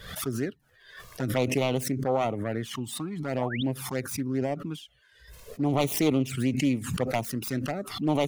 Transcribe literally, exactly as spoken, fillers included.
fazer. Portanto, vai tirar assim para o ar várias soluções, dar alguma flexibilidade, mas não vai ser um dispositivo para estar sempre sentado, não vai